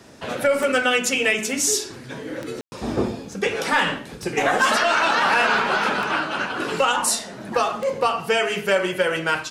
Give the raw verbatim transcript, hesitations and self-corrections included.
Film from the nineteen eighties. It's a bit camp, to be honest. um, but, but, but very, very, very macho.